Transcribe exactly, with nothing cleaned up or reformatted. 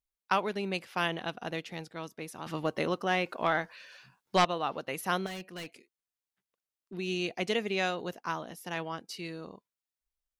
outwardly make fun of other trans girls based off of what they look like or blah, blah, blah, what they sound like. Like we, I did a video with Alice that I want to